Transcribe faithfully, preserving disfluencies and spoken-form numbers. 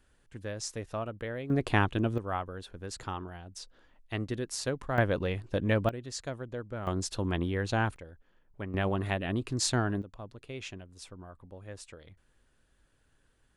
For this, they thought of burying the captain of the robbers with his comrades, and did it so privately that nobody discovered their bones till many years after, when no one had any concern in the publication of this remarkable history.